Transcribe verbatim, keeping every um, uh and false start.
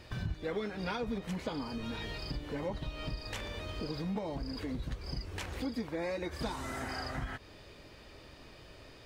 Yabona nawe mfethu umhlangane naye. Yabo? Ukuze umbone mfethu. Futhi vele kusasa.